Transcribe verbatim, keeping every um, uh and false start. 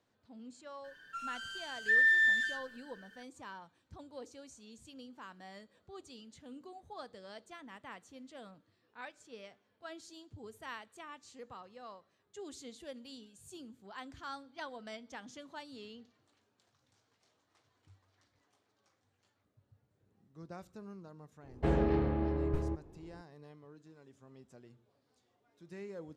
同修马蒂尔刘兹同修与我们分享，通过修习心灵法门，不仅成功获得加拿大签证，而且观世音菩萨加持保佑，诸事顺利，幸福安康。让我们掌声欢迎。Good afternoon, Dharma friends. My name is Mattia and I'm originally from Italy. Today I would